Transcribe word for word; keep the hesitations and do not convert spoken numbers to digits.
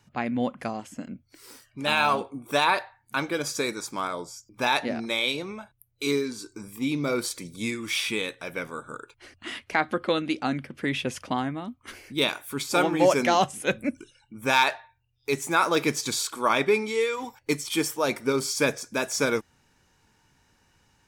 by Mort Garson. Now, um, that, I'm going to say this, Miles, that yeah. name is the most you shit I've ever heard. Capricorn the Uncapricious Climber? Yeah, for some or reason, Mort Garson. that, it's not like it's describing you, it's just like those sets, that set of